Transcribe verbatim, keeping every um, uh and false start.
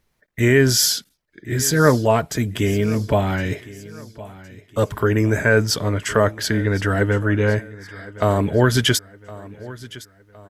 Is is there a lot to gain by upgrading the heads on a truck so you're going to drive every day? Um, or is it just